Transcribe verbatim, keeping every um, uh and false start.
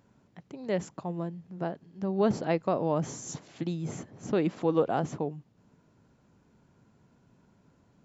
I think that's common but the worst I got was fleas so it followed us home